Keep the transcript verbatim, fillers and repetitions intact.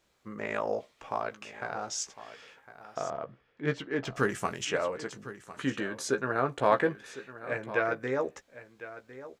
male podcast. Uh, it's it's a pretty funny show. It's a pretty funny few dudes sitting around talking, and uh, they'll and uh, they'll.